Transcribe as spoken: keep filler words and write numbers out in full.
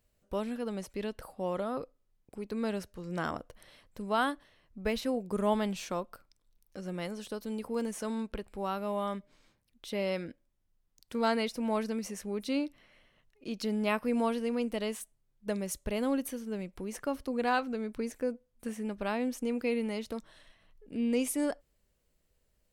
Почнаха да ме спират хора, които ме разпознават. Това беше огромен шок за мен, защото никога не съм предполагала, че това нещо може да ми се случи и че някой може да има интерес да ме спре на улицата, да ми поиска автограф, да ми поиска да си направим снимка или нещо. Наистина